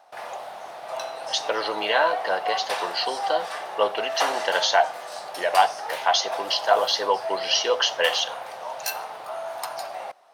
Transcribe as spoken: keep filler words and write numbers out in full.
Es presumirà que aquesta consulta l'autoritza l'interessat, llevat que faci constar la seva oposició expressa.